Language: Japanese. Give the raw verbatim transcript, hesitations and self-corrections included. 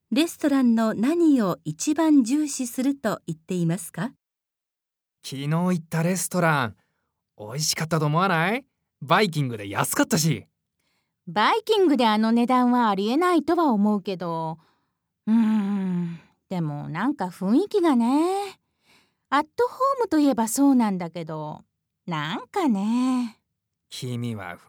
レストランの何を一番重視すると言っていますか？昨日行ったレストラン、美味しかったと思わない？バイキングで安かったし。バイキングであの値段はありえないとは思うけど、うーん、でもなんか雰囲気がね。アットホームといえばそうなんだけど、なんかね。君は